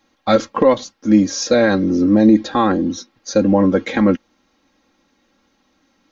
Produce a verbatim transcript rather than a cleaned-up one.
"I've crossed these sands many times," said one of the camel.